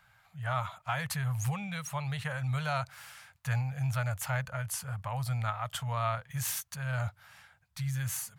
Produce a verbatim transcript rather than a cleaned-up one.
ja, alte Wunde von Michael Müller, denn in seiner Zeit als äh, Bausenator ist äh, dieses